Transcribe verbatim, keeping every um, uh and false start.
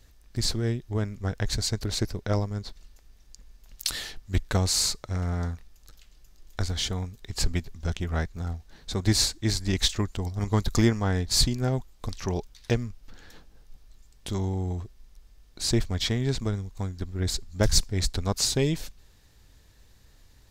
this way when my action-centricity element, because uh, as I've shown, it's a bit buggy right now. So this is the extrude tool. I'm going to clear my scene now, Control M to save my changes, but I'm going to press backspace to not save.